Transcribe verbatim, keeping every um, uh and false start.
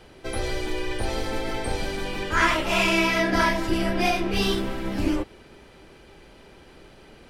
I am a human being. You